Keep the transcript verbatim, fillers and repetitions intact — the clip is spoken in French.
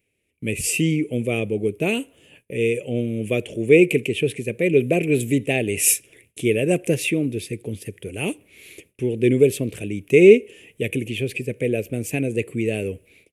Mais si on va à Bogota, eh, on va trouver quelque chose qui s'appelle los barrios vitales, qui est l'adaptation de ces concepts-là pour de nouvelles centralités. Il y a quelque chose qui s'appelle las manzanas de cuidado,